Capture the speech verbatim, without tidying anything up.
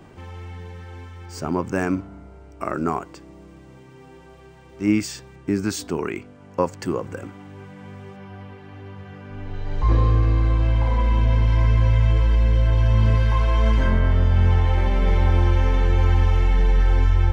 Some of them are not. This is the story of two of them.